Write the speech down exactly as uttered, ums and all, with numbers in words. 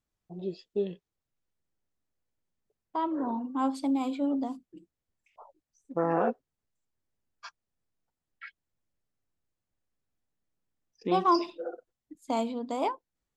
Disse, Tá bom, mas você me ajuda? ah, sim. Tá bom. Você ajuda eu?